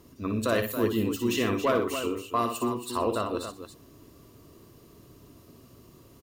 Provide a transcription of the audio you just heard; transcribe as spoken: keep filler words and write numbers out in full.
能在附近出现怪物时发出嘈杂的